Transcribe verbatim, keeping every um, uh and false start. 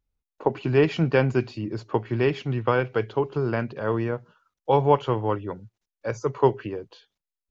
Population density is population divided by total land area or water volume, as appropriate.